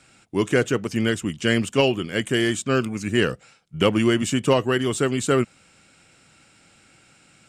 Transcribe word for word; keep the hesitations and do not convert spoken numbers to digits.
We'll catch up with you next week. James Golden, a k a. Snerdley, with you here. W A B C Talk Radio seventy-seven.